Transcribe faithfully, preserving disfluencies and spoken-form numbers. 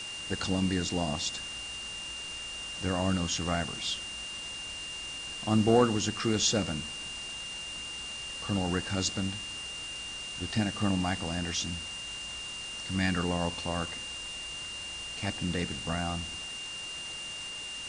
The Columbia's lost. There are no survivors. On board was a crew of seven. Colonel Rick Husband, Lieutenant Colonel Michael Anderson, Commander Laurel Clark, Captain David Brown,